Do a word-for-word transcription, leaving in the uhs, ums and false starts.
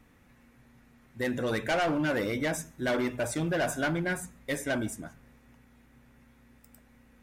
Dentro de cada una de ellas, la orientación de las láminas es la misma.